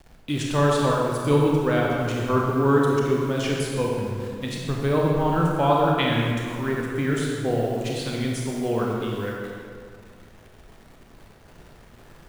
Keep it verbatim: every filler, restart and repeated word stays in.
Ishtar's heart was filled with wrath when she heard the words which Gilgamesh had spoken, and she prevailed upon her father Anu to create a fierce bull which she sent against the Lord of Erech.